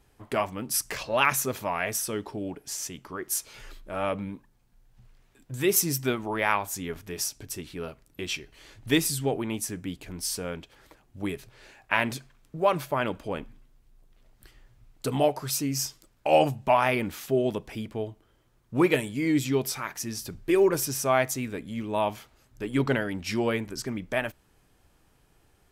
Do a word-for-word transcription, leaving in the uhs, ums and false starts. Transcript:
governments classify so-called secrets. Um, this is the reality of this particular issue. This is what we need to be concerned with. And one final point. Democracies of, by, and for the people. We're going to use your taxes to build a society that you love, that you're going to enjoy, that's going to be beneficial.